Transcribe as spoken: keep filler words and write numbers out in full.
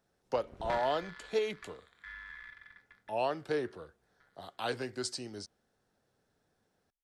But on paper, on paper, uh, I think this team is